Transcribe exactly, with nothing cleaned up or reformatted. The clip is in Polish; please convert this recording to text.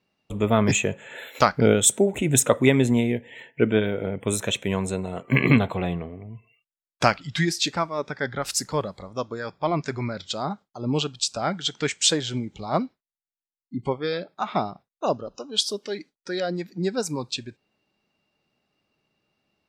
Pozbywamy się tak. spółki, wyskakujemy z niej, żeby pozyskać pieniądze na, na kolejną. Tak, i tu jest ciekawa taka gra w cykora, prawda? Bo ja odpalam tego merge'a, ale może być tak, że ktoś przejrzy mój plan i powie, aha, dobra, to wiesz co, to, to ja nie, nie wezmę od ciebie